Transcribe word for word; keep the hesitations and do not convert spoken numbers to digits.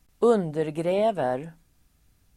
undergräver